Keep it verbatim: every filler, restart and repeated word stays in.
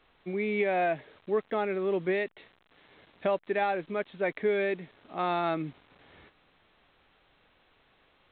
We uh, worked on it a little bit, helped it out as much as I could. Um,